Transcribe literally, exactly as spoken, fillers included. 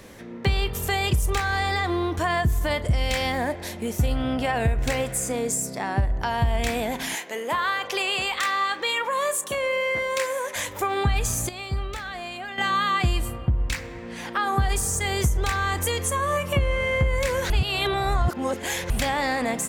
Big fake smile and perfect air. You think you're a pretty star, but likely I've been rescued from wasting my life. I was so smart to tell you the next